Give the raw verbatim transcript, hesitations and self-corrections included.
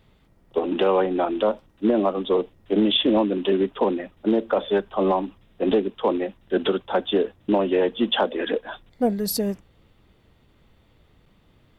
돈저와 있는다. 내가는 저 미신용된 데비 토네. 내 가스에 털람 데비 토네. 데들 타지 노예지 차대래. 날레세